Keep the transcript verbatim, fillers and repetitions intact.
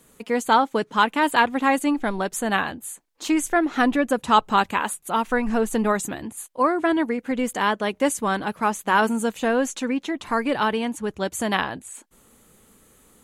yourself with podcast advertising from Libsyn Ads. Choose from hundreds of top podcasts offering host endorsements, or run a reproduced ad like this one across thousands of shows to reach your target audience with Libsyn Ads.